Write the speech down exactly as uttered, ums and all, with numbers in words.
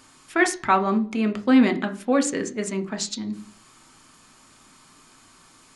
First problem, the employment of forces is in question.